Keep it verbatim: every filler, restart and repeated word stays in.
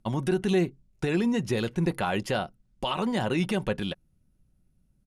സമുദ്രത്തിലെ തെളിഞ്ഞ ജലത്തിന്റെ കാഴ്ച പറഞ്ഞറിയിക്കാൻ പറ്റില്ല.